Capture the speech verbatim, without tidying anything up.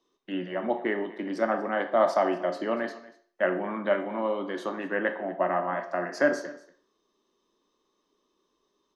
y digamos que utilizan alguna de estas habitaciones de alguno de, alguno de esos niveles como para establecerse.